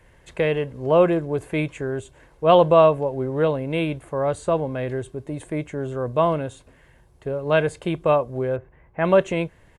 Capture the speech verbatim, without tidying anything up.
Loaded with features well above what we really need for us sublimators, but these features are a bonus to let us keep up with how much ink